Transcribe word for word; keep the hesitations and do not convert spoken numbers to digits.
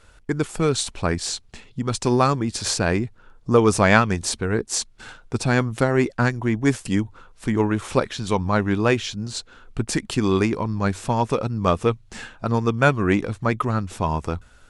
In the first place, you must allow me to say, low as I am in spirits, that I am very angry with you for your reflections on my relations, particularly on my father and mother, and on the memory of my grandfather.